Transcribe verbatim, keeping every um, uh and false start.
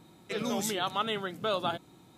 It's me. I, my name rings bells. I